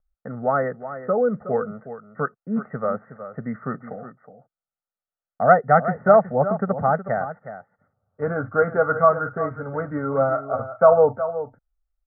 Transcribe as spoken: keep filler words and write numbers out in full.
and why it's so important for each of us to be fruitful. All right, Doctor Self, welcome to the podcast. It is great to have a conversation with you, uh, a fellow